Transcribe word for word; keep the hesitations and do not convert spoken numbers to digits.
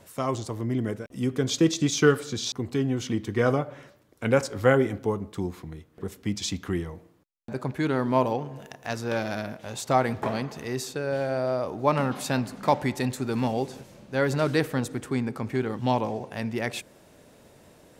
thousandths of a millimeter. You can stitch these surfaces continuously together, and that's a very important tool for me with P T C Creo. The computer model, as a, a starting point, is uh, one hundred percent copied into the mold. There is no difference between the computer model and the actual